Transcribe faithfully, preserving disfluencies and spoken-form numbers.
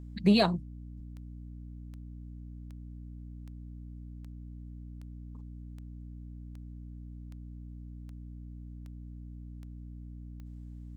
दिया।